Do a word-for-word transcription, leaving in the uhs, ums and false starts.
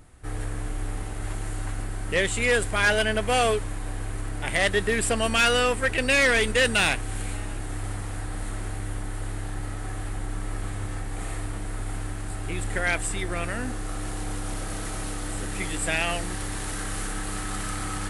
There she is, piloting a boat. I had to do some of my little freaking narrating, didn't I? Hughes Craft Sea Runner. Puget Sound.